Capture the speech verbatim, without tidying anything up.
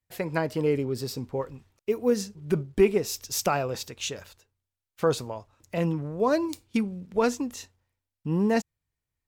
I think nineteen eighty was this important. It was the biggest stylistic shift, first of all. And one, he wasn't necessarily